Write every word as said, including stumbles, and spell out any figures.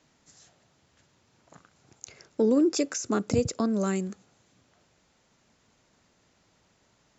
лунтик смотреть онлайн